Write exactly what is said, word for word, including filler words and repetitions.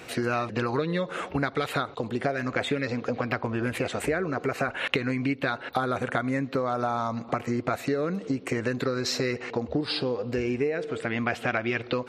Ciudad de Logroño, una plaza complicada en ocasiones en, en cuanto a convivencia social, una plaza que no invita al acercamiento, a la participación y que dentro de ese concurso de ideas pues también va a estar abierto